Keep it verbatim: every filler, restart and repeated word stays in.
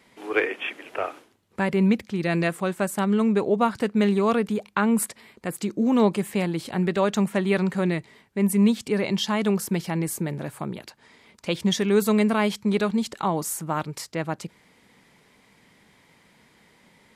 Bei den Mitgliedern der Vollversammlung beobachtet Migliore die Angst, dass die UNO gefährlich an Bedeutung verlieren könne, wenn sie nicht ihre Entscheidungsmechanismen reformiert. Technische Lösungen reichten jedoch nicht aus, warnt der Vatikan.